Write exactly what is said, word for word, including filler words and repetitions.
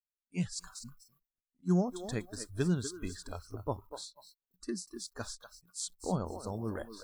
Yes, cousin. You ought to take this villainous beast out of the box. It is disgusting. It spoils all the rest.